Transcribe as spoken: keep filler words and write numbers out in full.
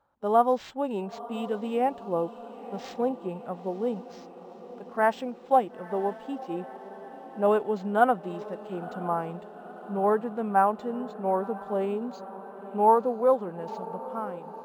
The level swinging speed of the antelope, the slinking of the lynx, the crashing flight of the wapiti. No, it was none of these that came to mind, nor did the mountains, nor the plains, nor the wilderness of the pine.